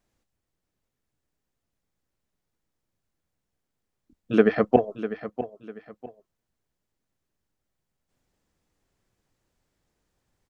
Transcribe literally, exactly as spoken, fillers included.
اللي بيحبهم اللي بيحبهم اللي بيحبهم